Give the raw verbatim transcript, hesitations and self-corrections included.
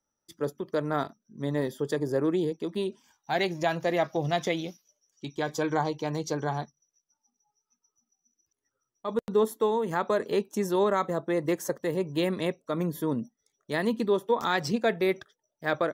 प्रस्तुत करना मैंने सोचा कि ज़रूरी है, क्योंकि हर एक जानकारी आपको होना चाहिए कि क्या चल रहा है क्या नहीं चल रहा है। अब दोस्तों यहाँ पर एक चीज़ और आप यहाँ पे देख सकते हैं, गेम ऐप कमिंग सून, यानी कि दोस्तों आज ही का डेट यहाँ पर